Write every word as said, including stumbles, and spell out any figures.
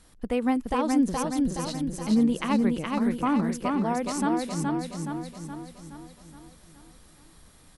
But they rent but thousands they rent of thousands such positions, and in the aggregate, farmers get large sums from them.